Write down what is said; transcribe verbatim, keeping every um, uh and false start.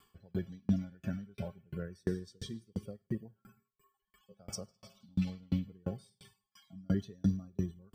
public meeting that are kind of talking about very serious issues that affect people. But that's it, no more than anybody else. I'm now to end my day's work.